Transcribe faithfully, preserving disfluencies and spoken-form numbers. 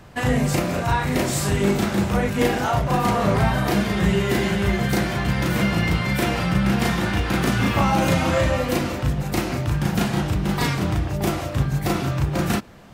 I can see breaking up all around me. Far away.